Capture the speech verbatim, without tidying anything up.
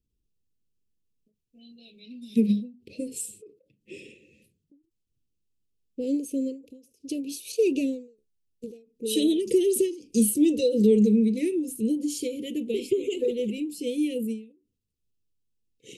Ben de benim pas. Ben de sanırım paslayacağım. Hiçbir şey gelmedi aklıma. Şu ana kadar sadece ismi doldurdum biliyor musun? Hadi şehre de başka söylediğim şeyi yazayım.